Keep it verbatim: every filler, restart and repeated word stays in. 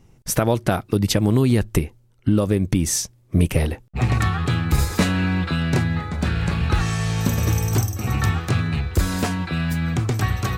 Stavolta lo diciamo noi a te. Love and peace, Michele.